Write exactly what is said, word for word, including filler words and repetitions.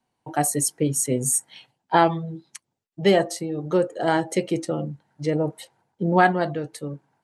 advocacy spaces. Um, there to you. Go uh, take it on, Jalop. In one word or two.